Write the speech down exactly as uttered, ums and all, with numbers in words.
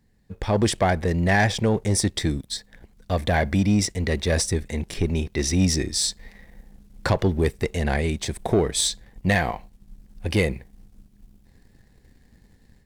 published by the National Institutes of Diabetes and Digestive and Kidney Diseases, coupled with the N I H, of course. Now, again,